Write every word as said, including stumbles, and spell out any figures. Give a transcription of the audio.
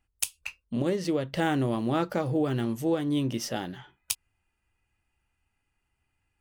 Mwezi wa tano wa mwaka huwa na mvua nyingi sana.